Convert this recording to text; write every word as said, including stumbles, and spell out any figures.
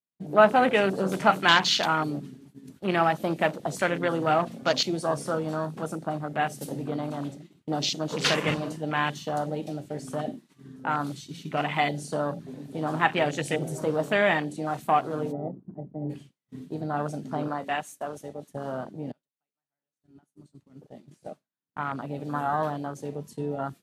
Well, I felt like it was, it was a tough match. Um, you know, I think I, I started really well, but she was also, you know, wasn't playing her best at the beginning. And, you know, she, when she started getting into the match uh, late in the first set, um, she, she got ahead. So, you know, I'm happy I was just able to stay with her. And, you know, I fought really well. I think even though I wasn't playing my best, I was able to, you know, and that's the most important thing. So um, I gave it my all, and I was able to uh,